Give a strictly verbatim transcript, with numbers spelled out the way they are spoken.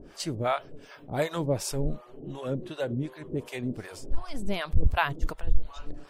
ativar a inovação no âmbito da micro e pequena empresa. Dá um exemplo prático para a gente.